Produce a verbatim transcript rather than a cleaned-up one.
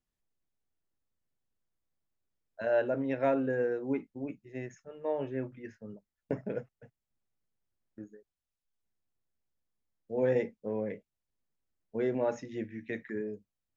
Euh, l'amiral, euh, oui, oui, j'ai son nom, j'ai oublié son nom. Oui, oui, oui, moi aussi j'ai vu quelques.